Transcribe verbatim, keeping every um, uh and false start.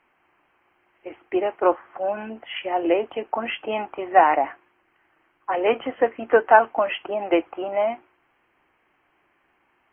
Respiră profund și alege conștientizarea. Alege să fii total conștient de tine